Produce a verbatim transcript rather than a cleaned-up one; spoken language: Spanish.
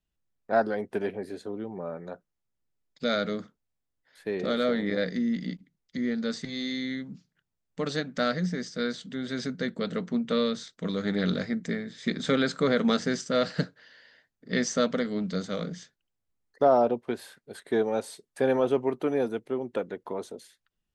Ah, la inteligencia sobrehumana. Claro, Sí, toda la vida. son. Y, y, y viendo así porcentajes, esta es de un sesenta y cuatro punto dos. Por lo general, la gente sí- suele escoger más esta, esta pregunta, ¿sabes? Claro, pues es que más, tiene más oportunidades de preguntarle cosas.